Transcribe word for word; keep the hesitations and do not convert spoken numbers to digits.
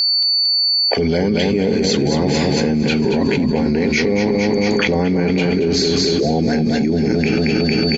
The land here is rough and rocky by nature, climate is warm and humid.